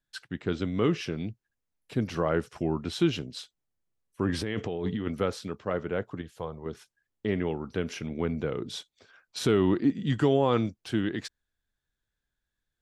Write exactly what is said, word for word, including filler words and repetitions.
because emotion can drive poor decisions. For example, you invest in a private equity fund with annual redemption windows. So you go on to